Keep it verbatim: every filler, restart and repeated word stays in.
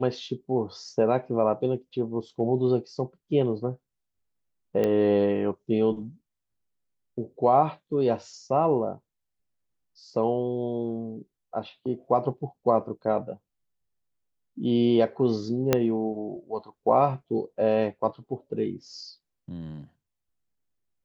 Mas, tipo, será que vale a pena? Que, tipo, os cômodos aqui são pequenos, né? É, eu tenho o quarto e a sala são, acho que quatro por quatro cada. E a cozinha e o, o outro quarto é quatro por três. Hum.